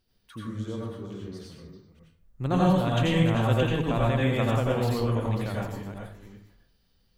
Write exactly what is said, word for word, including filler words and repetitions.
Mnoho značiek na začiatku pandémie zastavilo svoju komunikáciu.